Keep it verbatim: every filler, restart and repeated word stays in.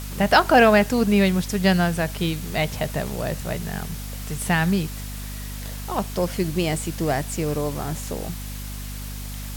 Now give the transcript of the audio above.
Tehát akarom-e tudni, hogy most ugyanaz, aki egy hete volt, vagy nem? Ez számít? Attól függ, milyen szituációról van szó.